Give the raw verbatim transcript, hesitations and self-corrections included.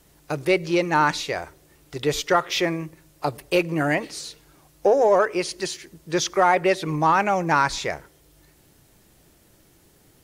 avidyanasha, the destruction of ignorance, or it's des- described as mononasha,